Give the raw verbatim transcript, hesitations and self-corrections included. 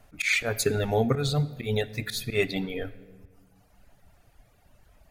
Тщательным образом приняты к сведению.